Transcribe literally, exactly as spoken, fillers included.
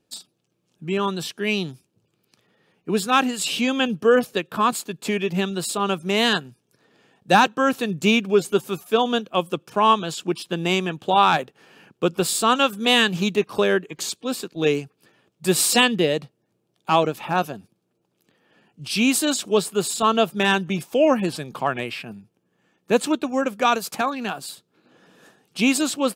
be on the screen. It was not his human birth that constituted him the Son of Man. That birth indeed was the fulfillment of the promise which the name implied. But the Son of Man, he declared explicitly, descended out of heaven. Jesus was the Son of Man before his incarnation. That's what the Word of God is telling us. Jesus was